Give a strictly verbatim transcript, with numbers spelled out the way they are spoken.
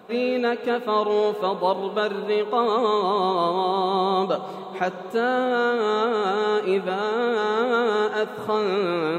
الذين كفروا فضرب الرقاب حتى إذا أثخنتم